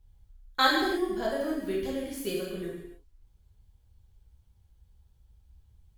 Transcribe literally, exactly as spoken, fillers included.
అందరూ భగవాన్ విఠలుడి సేవకులు.